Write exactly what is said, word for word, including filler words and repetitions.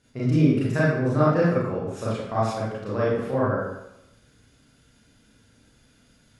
Indeed, contentment was not difficult with such a prospect of delay before her.